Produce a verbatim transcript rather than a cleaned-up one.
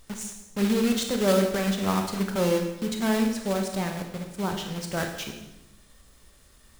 When he reached the road branching off to the cove, he turned his horse down it with a flush on his dark cheek.